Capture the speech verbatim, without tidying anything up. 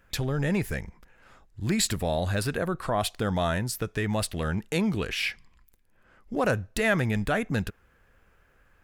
to learn anything. Least of all has it ever crossed their minds that they must learn English. What a damning indictment